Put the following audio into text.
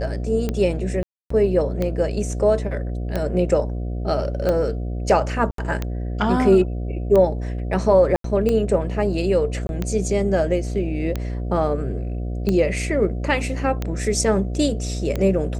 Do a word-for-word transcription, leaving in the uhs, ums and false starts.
的第一点就是会有那个 e-scooter， 呃，那种呃呃脚踏板，啊、你可以用。然后，然后另一种它也有城际间的，类似于嗯、呃，也是，但是它不是像地铁那种